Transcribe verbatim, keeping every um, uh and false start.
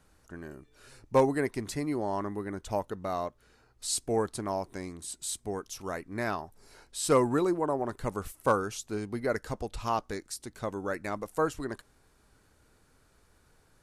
afternoon. But we're going to continue on, and we're going to talk about sports and all things sports right now. So really what I want to cover first, uh, we got a couple topics to cover right now, but first we're going to